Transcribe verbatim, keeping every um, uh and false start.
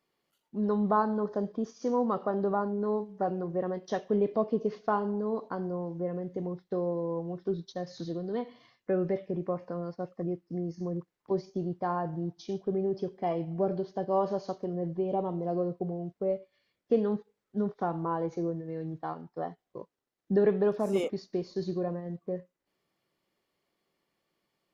Non vanno tantissimo, ma quando vanno, vanno veramente, cioè quelle poche che fanno hanno veramente molto, molto successo, secondo me, proprio perché riportano una sorta di ottimismo, di positività, di cinque minuti, ok, guardo sta cosa, so che non è vera, ma me la godo comunque, che non, non fa male, secondo me, ogni tanto, ecco. Dovrebbero farlo Sì. più spesso, sicuramente.